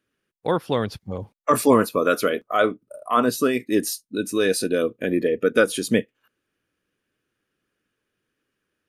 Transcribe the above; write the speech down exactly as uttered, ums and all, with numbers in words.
Or Florence Poe. Or Florence Poe, that's right. I honestly, it's it's Léa Seydoux any day, but that's just me.